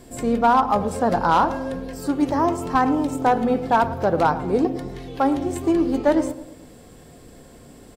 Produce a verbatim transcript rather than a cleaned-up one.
सेवा अवसर आ सुविधा स्थानीय स्तर में प्राप्त करबाक लेल पैंतीस दिन भीतर